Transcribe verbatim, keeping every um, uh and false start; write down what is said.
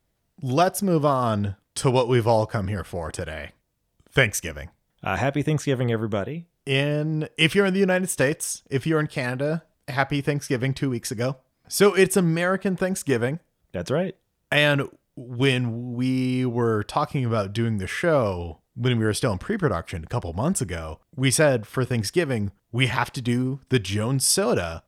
Let's move on to what we've all come here for today. Thanksgiving. Uh, happy Thanksgiving, everybody. In if you're in the United States, if you're in Canada, happy Thanksgiving two weeks ago. So it's American Thanksgiving. That's right. And when we were talking about doing the show, when we were still in pre-production a couple months ago, we said for Thanksgiving, we have to do the Jones Soda